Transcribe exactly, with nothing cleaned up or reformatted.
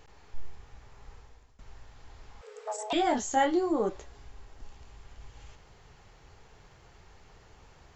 Сбер салют!